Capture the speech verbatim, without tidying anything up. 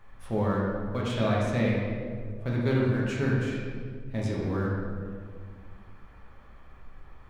for, what shall I say, for the good of her church, as it were.